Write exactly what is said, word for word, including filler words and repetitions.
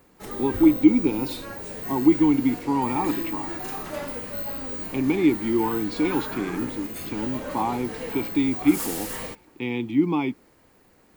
Well, if we do this, are we going to be thrown out of the tribe? And many of you are in sales teams of ten, five, fifty people, and you might